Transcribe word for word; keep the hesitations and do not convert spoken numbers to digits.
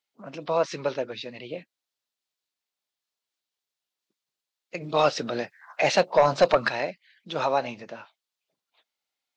मतलब बहुत सिंपल सा क्वेश्चन है, ठीक है। एक बहुत सिंपल है। ऐसा कौन सा पंखा है जो हवा नहीं देता?